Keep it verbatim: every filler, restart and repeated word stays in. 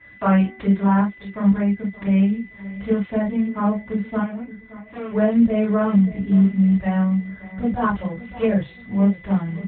Fight did last from break of day till setting of the sun, when they rung the evening bell, the battle scarce was done.